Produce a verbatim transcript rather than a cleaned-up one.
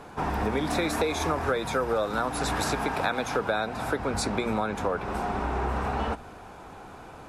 The military station operator will announce a specific amateur band frequency being monitored.